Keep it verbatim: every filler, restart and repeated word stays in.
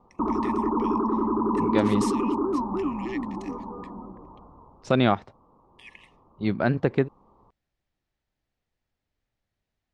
بعدين ربع جميل. وصلت اللون هيك بتاعك. ثانية واحدة، يبقى انت كده